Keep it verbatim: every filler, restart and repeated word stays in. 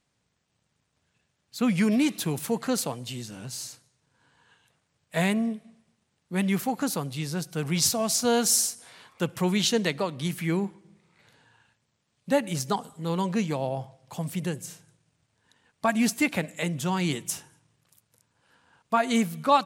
So you need to focus on Jesus. And when you focus on Jesus, the resources, the provision that God gives you, that is not no longer your confidence. But you still can enjoy it. But if God